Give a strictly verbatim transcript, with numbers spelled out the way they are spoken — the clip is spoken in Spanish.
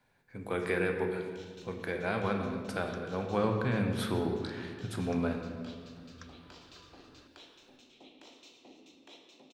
En cualquier época, porque era, bueno, o sea, era un juego que en su, en su momento